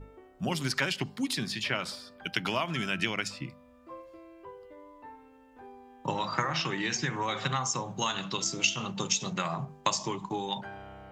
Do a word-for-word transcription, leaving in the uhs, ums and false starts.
Можно ли сказать, что Путин сейчас — это главный винодел России? Хорошо, если в финансовом плане, то совершенно точно да, поскольку